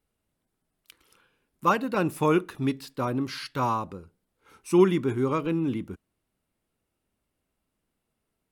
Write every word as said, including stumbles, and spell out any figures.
Weide dein Volk mit deinem Stabe. So, liebe Hörerinnen, liebe